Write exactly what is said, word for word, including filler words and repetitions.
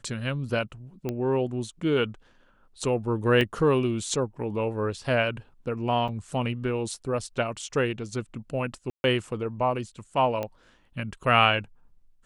to him that the world was good. Sober gray curlews circled over his head, their long, funny bills thrust out straight as if to point the way for their bodies to follow, and cried,